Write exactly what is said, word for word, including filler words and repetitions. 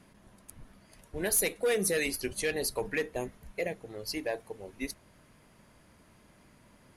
Una secuencia de instrucciones completa era conocida como disco.